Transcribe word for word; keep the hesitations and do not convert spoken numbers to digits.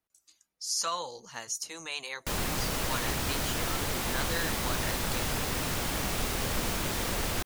Seoul has two main airports, one at Incheon and another one at Daegu.